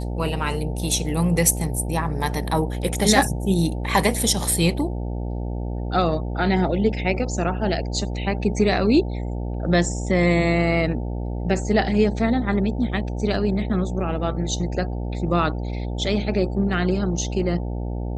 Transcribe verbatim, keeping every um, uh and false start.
ولا معلمكيش اللونج ديستانس دي عامة، او لا. اكتشفتي حاجات في شخصيته؟ اه انا هقول لك حاجه بصراحه، لا اكتشفت حاجات كتيره قوي. بس آه، بس لا هي فعلا علمتني حاجات كتيره قوي، ان احنا نصبر على بعض، مش نتلك في بعض، مش اي حاجه يكون عليها مشكله.